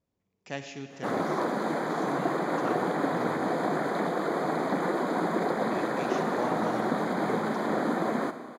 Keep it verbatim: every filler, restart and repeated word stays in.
Cashew Terrace.